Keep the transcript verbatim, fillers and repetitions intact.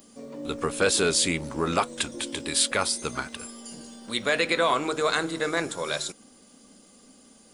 The professor seemed reluctant to discuss the matter. We'd better get on with your anti-dementor lesson.